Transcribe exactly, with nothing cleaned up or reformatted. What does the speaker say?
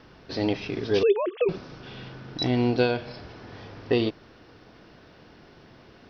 And if you really and uh, there you